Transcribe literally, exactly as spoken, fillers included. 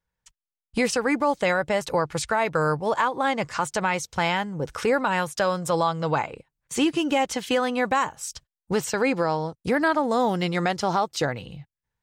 Your Cerebral therapist or prescriber will outline a customized plan with clear milestones along the way, so you can get to feeling your best. With Cerebral, you're not alone in your mental health journey.